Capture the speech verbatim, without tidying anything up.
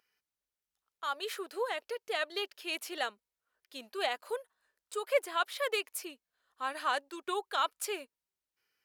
আমি শুধু একটা ট্যাবলেট খেয়েছিলাম, কিন্তু এখন চোখে ঝাপসা দেখছি আর হাত দুটোও কাঁপছে।